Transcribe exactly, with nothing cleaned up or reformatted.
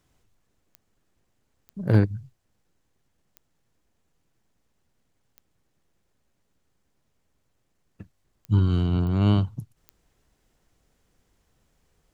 เอออืม